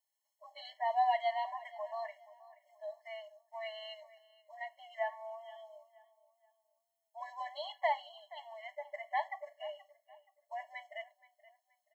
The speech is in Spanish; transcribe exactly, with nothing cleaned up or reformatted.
utilizaba varias gamas de colores, entonces fue una actividad muy, muy bonita y, y muy desestresante porque pues me entretuve,